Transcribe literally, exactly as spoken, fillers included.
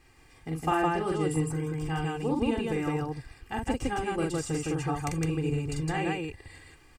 and five villages in Greene County will be unveiled at the County Legislature Health Committee meeting tonight.